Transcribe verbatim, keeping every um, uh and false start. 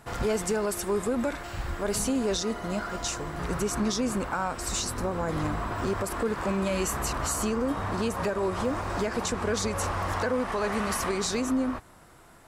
Я сделала свой выбор. В России я жить не хочу. Здесь не жизнь, а существование. И поскольку у меня есть силы, есть здоровье, я хочу прожить вторую половину своей жизни